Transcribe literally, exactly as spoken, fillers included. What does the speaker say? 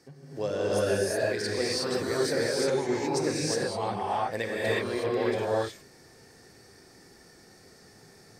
was basically the first thing we were released as a on, and they were doing more and more.